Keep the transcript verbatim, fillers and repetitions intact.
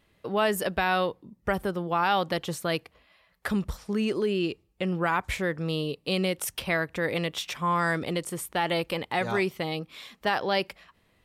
was about Breath of the Wild that just like completely enraptured me in its character, in its charm, in its aesthetic and everything, yeah. that like